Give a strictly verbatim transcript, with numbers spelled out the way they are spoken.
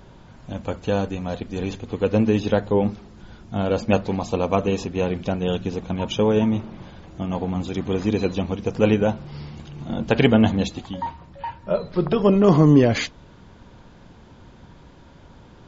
פרקתיה מעריב דיריס פתוגדן דיג'רקו رسمیت مسئله بعد ایسی بیاریم تند دقیقه که کامیاب شوه یمی نو منظوری برزیل از جمهوریت تطللی ده تقریبا نه میاشتی کی په دغه نه میاشت